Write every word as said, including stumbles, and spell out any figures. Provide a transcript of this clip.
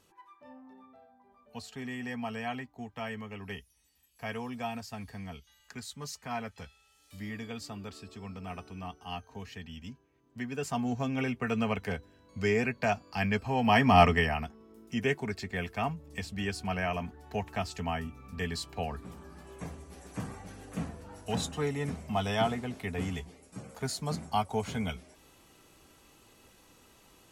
ഓസ്ട്രേലിയയിലെ മലയാളി കൂട്ടായ്മകളുടെ കരോൾ ഗാന സംഘങ്ങൾ ക്രിസ്മസ് കാലത്ത് വീടുകൾ സന്ദർശിച്ചുകൊണ്ട് നടത്തുന്ന ആഘോഷ രീതി വിവിധ സമൂഹങ്ങളിൽപ്പെടുന്നവർക്ക് വേറിട്ട അനുഭവമായി മാറുകയാണ്. ഇതേക്കുറിച്ച് കേൾക്കാം S B S Malayalam പോഡ്കാസ്റ്റുമായി Delys Paul. Australian മലയാളികൾക്കിടയിലെ Christmas ആഘോഷങ്ങൾ